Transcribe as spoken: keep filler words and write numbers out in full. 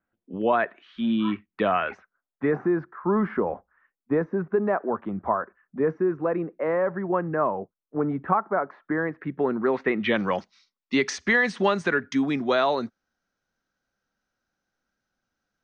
what he does. This is crucial. This is the networking part. This is letting everyone know. When you talk about experienced people in real estate in general, the experienced ones that are doing well and